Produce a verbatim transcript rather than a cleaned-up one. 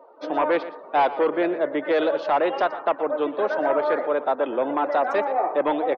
সমাবেশ করবেন বিকেল সাড়ে চারটা পর্যন্ত। সমাবেশের পরে তাদের লং মার্চ আছে এবং